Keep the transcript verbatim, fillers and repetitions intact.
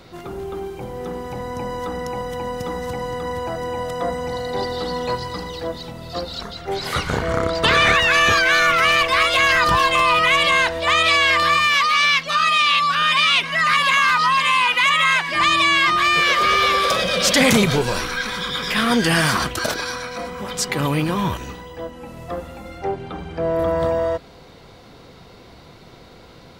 Steady, boy. Calm down. What's going on?